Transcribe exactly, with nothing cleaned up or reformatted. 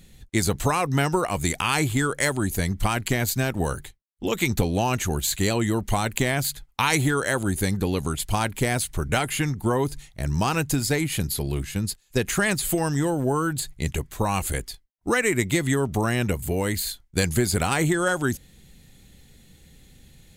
is a proud member of the I Hear Everything Podcast Network. Looking to launch or scale your podcast? I Hear Everything delivers podcast production, growth, and monetization solutions that transform your words into profit. Ready to give your brand a voice? Then visit I Hear Everything.